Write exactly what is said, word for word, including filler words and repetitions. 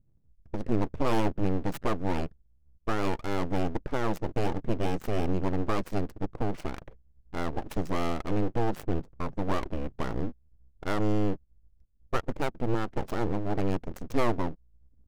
in the play opening discovery about uh, the, the powers that be at the P D A C, and you got invited into the call track, uh, which is uh, an endorsement of the work that you've done. Um, but the capital markets aren't rewarding efforts at all.